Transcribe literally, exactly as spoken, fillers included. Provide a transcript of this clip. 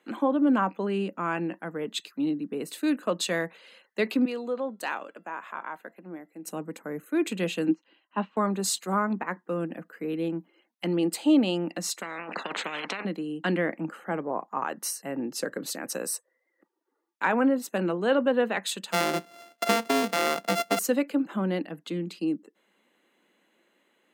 hold a monopoly on a rich community-based food culture, there can be little doubt about how African-American celebratory food traditions have formed a strong backbone of creating and maintaining a strong cultural identity under incredible odds and circumstances. I wanted to spend a little bit of extra time on a specific component of Juneteenth